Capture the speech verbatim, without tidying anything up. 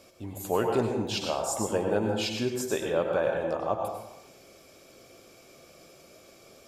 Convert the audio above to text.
Im folgenden Straßenrennen stürzte er bei einer Ab